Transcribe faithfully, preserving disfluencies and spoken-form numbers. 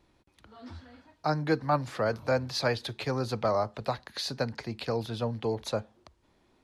Angered Manfred then decides to kill Isabella but accidentally kills his own daughter.